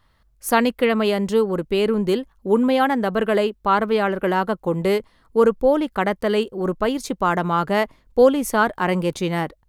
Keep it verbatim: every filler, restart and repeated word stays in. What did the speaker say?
சனிக்கிழமை அன்று ஒரு பேருந்தில் உண்மையான நபர்களை பார்வையாளர்களாகக் கொண்டு ஒரு போலி கடத்தலை ஒரு பயிற்சி பாடமாக போலீசார் அரங்கேற்றினர்.